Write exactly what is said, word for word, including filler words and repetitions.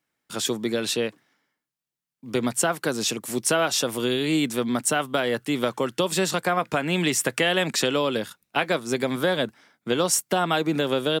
חשוב בגלל שבמצב כזה של קבוצה שברירית ובמצב בעייתי והכל טוב שיש לך כמה פנים להסתכל עליהם כשלא הולך. אגב, זה גם ורד, ולא סתם אייבינדר וורד